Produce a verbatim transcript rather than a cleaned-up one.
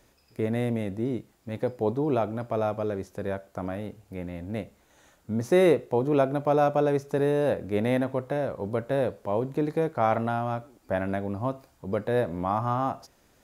ගෙනීමේදී මේක පොදු ලග්න පලාපල විස්තරයක් තමයි ගෙනෙන්නේ. මෙසේ පොදු ලග්න පලාපල විස්තරය ගෙනෙනකොට ඔබට පෞද්ගලික කාරණාවක් පැන නැගුණහොත් ඔබට මහා